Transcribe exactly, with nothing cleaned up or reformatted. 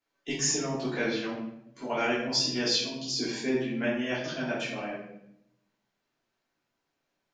Excellente occasion pour la réconciliation qui se fait d'une manière très naturelle.